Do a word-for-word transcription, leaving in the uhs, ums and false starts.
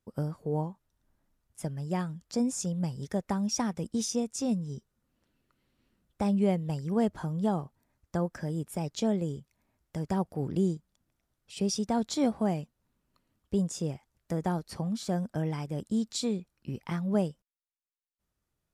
而活，怎么样珍惜每一个当下的一些建议。但愿每一位朋友都可以在这里得到鼓励，学习到智慧，并且得到从神而来的医治与安慰。